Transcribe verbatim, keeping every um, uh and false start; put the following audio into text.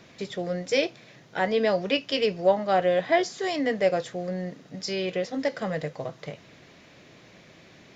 좋은지 아니면 우리끼리 무언가를 할 수 있는 데가 좋은지를 선택하면 될 것 같아.